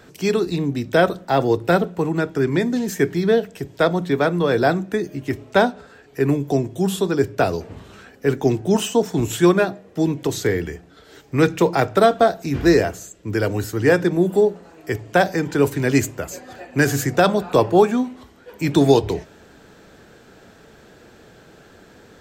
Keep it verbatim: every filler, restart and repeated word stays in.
quiero invitar a votar por una tremenda iniciativa que estamos llevando adelante y que está en un concurso del Estado. El concurso funciona punto c l. Nuestro Atrapa Ideas de la Municipalidad de Temuco está entre los finalistas. Necesitamos tu apoyo y tu voto.